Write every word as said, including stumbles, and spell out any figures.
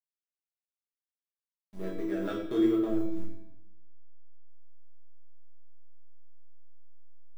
जैसे कि love story बताऊं,